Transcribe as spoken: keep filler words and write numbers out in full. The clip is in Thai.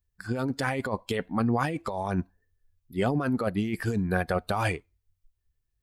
เคืองใจก็เก็บมันไว้ก่อนเดี๋ยวมันก็ดีขึ้นนะเจ้าจ้อย